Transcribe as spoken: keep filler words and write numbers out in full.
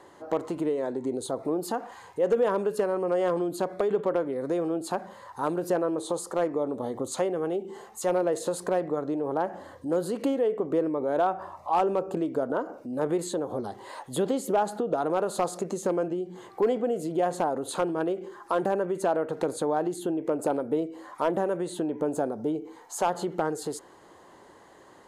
प्रतिक्रिया यहाँले दिन सक्नुहुन्छ। यद्यपि हाम्रो च्यानलमा नयाँ हुनुहुन्छ, पहिलो पटक हेर्दै हुनुहुन्छ, हाम्रो च्यानलमा सब्स्क्राइब गर्नुभएको छैन भने च्यानललाई सब्स्क्राइब गरिदिनु होला। नजिकै रहेको बेलमा गएर अलमा क्लिक गर्न नबिर्सनु होला। ज्योतिष वास्तु धर्म र संस्कृति सम्बन्धी कुनै पनि जिज्ञासाहरू छन् भने अन्ठानब्बे चार अठहत्तर चौवालिस शून्य पन्चानब्बे अन्ठानब्बे शून्य पन्चानब्बे साठी पाँच सय